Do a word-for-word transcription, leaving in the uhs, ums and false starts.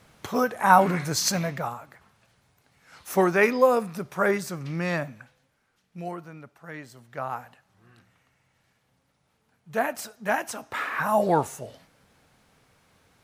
put out of the synagogue. For they loved the praise of men more than the praise of God. That's, that's a powerful